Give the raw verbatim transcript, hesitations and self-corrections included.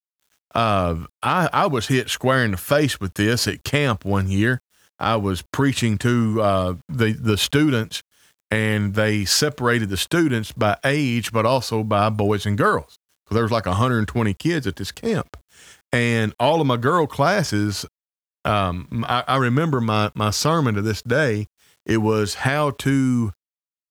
Uh, I, I was hit square in the face with this at camp one year. I was preaching to uh, the, the students, and they separated the students by age, but also by boys and girls. So there was like one hundred twenty kids at this camp. And all of my girl classes, um, I, I remember my, my sermon to this day. It was how to